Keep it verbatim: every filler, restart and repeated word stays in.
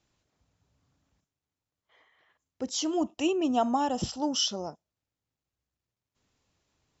почему ты меня мара слушала